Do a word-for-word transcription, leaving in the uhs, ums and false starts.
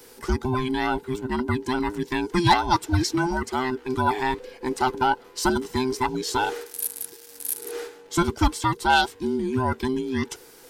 click away now, because we're going to break down everything. But yeah, let's waste no more time and go ahead and talk about some of the things that we saw. So the clip starts off in New York in the year